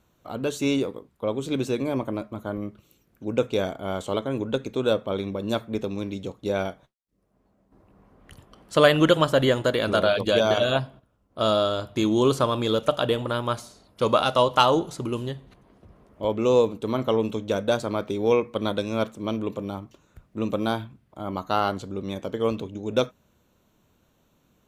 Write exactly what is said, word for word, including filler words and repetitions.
Ada sih, kalau aku sih lebih seringnya makan makan gudeg ya. Eh, soalnya kan gudeg itu udah paling banyak ditemuin di Jogja. Selain gudeg Mas tadi yang tadi Selain antara Jogja, jadah, eh, tiwul sama mie letek ada yang pernah Mas coba atau tahu sebelumnya? oh belum. Cuman kalau untuk jadah sama tiwul pernah dengar, cuman belum pernah belum pernah eh, makan sebelumnya. Tapi kalau untuk gudeg